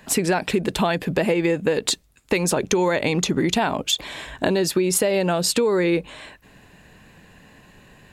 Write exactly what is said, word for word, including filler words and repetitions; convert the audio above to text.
It's exactly the type of behaviour that things like DORA aim to root out. And as we say in our story,